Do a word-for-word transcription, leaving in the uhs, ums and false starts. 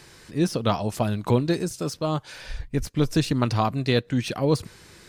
ist oder auffallen konnte, ist, dass wir jetzt plötzlich jemand haben, der durchaus